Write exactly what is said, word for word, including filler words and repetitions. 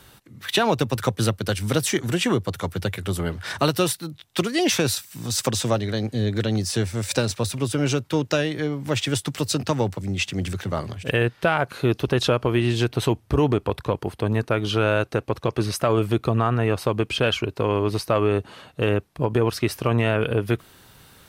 Chciałem o te podkopy zapytać. Wraci, wróciły podkopy, tak jak rozumiem. Ale to jest trudniejsze sforsowanie granicy w, w ten sposób. Rozumiem, że tutaj właściwie stuprocentowo powinniście mieć wykrywalność. Tak, tutaj trzeba powiedzieć, że to są próby podkopów. To nie tak, że te podkopy zostały wykonane i osoby przeszły. To zostały po białoruskiej stronie wykonane